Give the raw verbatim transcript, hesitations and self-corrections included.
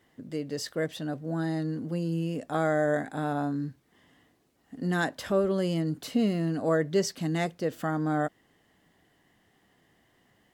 the description of when we are um, not totally in tune or disconnected from our